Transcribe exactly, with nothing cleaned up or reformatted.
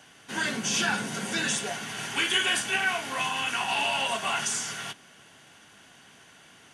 Bring Chef to finish that. We do this now, Ron, all of us.